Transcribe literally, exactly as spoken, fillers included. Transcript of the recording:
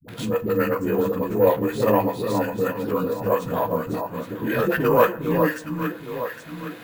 Expect an interview with him as well. We said almost the same things during this press conference. Yeah, I think you're right. You're right. You're right. You're right.